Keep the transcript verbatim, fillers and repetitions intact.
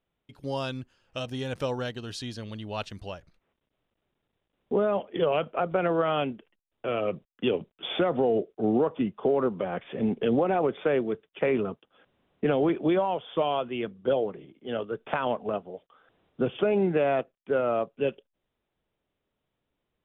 week one of the N F L regular season when you watch him play? Well, you know, I've, I've been around, uh, you know, several rookie quarterbacks. And, and what I would say with Caleb, you know, we, we all saw the ability, you know, the talent level. The thing that uh, that